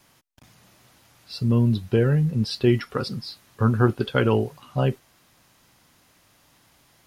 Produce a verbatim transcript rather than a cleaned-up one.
Simone's bearing and stage presence earned her the title High